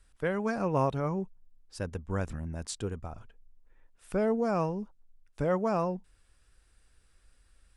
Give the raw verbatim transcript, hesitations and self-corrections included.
"Farewell, Otto," said the brethren that stood about. "Farewell, farewell."